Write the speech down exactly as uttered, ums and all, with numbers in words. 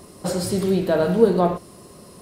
sostituita da due coppie